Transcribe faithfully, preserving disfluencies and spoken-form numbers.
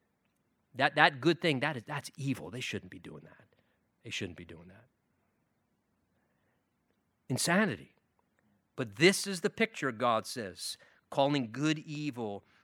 That that good thing, that is that's evil. They shouldn't be doing that. They shouldn't be doing that. Insanity. But this is the picture, God says, calling good evil